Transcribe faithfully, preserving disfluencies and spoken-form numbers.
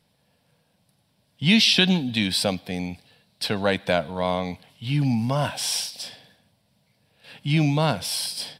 You shouldn't do something to right that wrong. You must. You must.